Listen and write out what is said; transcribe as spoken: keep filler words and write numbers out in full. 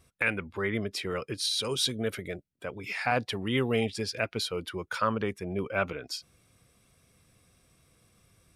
and the Brady material, it's so significant that we had to rearrange this episode to accommodate the new evidence.